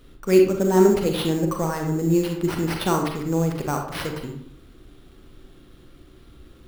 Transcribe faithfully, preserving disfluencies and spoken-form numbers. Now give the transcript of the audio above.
Great was the lamentation and the cry when the news of this mischance was noised about the city.